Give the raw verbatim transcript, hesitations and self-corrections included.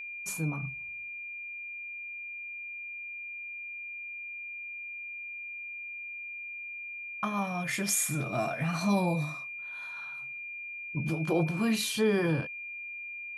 词吗？啊，是死了，然后不不，我不会是。